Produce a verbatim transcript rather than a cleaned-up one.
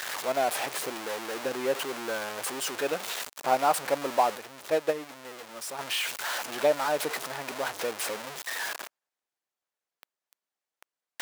وانا في حته الاداريات والفلوس وكده، فهنعرف نكمل بعض. لكن التالت ده هيجي منين؟ الصراحه مش مش جاي معايا فكره ان احنا نجيب واحد تالت، فاهمني؟